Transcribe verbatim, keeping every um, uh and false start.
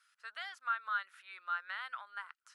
So there's my mind for you, my man, on that.